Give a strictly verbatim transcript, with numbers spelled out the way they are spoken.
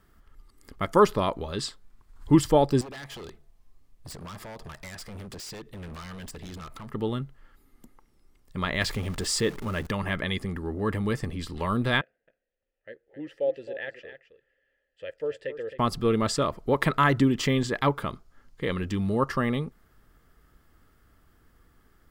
My first thought was, whose fault is it actually? Is it my fault? Am I asking him to sit in environments that he's not comfortable in? Am I asking him to sit when I don't have anything to reward him with and he's learned that? Right? Whose fault is it actually? So I first take the responsibility myself. What can I do to change the outcome? Okay, I'm going to do more training.